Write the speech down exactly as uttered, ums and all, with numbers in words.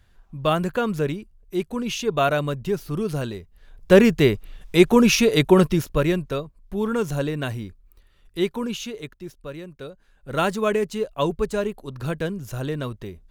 बांधकाम जरी एकोणीसशे बारा मध्ये सुरू झाले, तरी ते एकोणीसशे एकोणतीस पर्यंत पूर्ण झाले नाही, एकोणीसशे एकतीस पर्यंत राजवाड्याचे औपचारिक उद्घाटन झाले नव्हते.